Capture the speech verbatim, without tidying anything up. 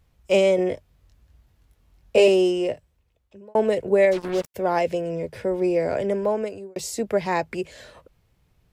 in a moment where you were thriving in your career, in a moment you were super happy,